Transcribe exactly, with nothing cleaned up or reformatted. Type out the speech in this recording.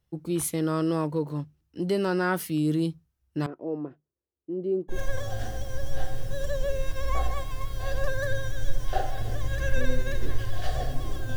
puku ise n'ọnụọgụgụ ndị nọ n'afọ iri na ụma. Ndị nkuzi